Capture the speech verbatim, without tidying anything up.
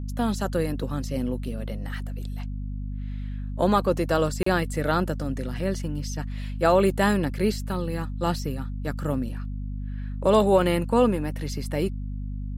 on satojen tuhansien lukijoiden nähtäville. Omakotitalo sijaitsi rantatontilla Helsingissä ja oli täynnä kristallia, lasia ja kromia. Olohuoneen kolmimetrisistä ikkunoista